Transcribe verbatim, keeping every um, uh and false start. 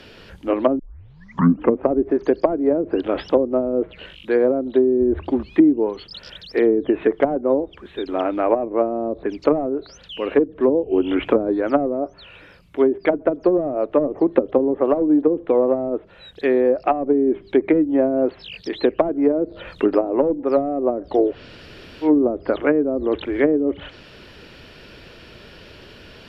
Normal. Los aves esteparias, en las zonas de grandes cultivos eh, de secano, pues en la Navarra central, por ejemplo, o en nuestra llanada, pues cantan toda, todas juntas, todos los aláudidos, todas las eh, aves pequeñas esteparias, pues la alondra, la co las terreras, los trigueros.